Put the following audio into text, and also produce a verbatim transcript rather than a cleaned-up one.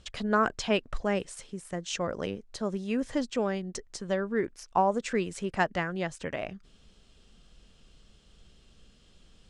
cannot take place, he said shortly, till the youth has joined to their roots all the trees he cut down yesterday.